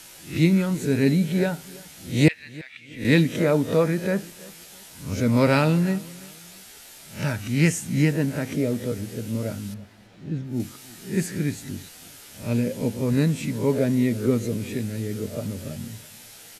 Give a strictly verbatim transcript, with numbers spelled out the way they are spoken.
Pieniądz, religia, wielki autorytet, może moralny. Tak, jest jeden taki autorytet moralny. Jest Bóg, jest Chrystus. Ale oponenci Boga nie godzą się na Jego panowanie.